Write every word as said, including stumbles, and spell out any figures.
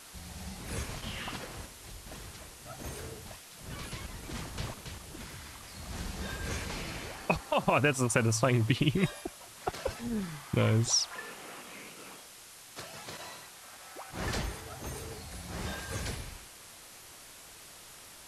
Oh, that's a satisfying beam. Nice.